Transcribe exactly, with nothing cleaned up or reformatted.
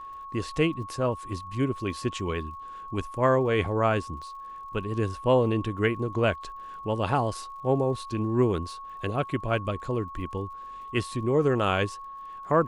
The estate itself is beautifully situated, with faraway horizons, but it has fallen into great neglect, while the house, almost in ruins and occupied by colored people, is to northern eyes hard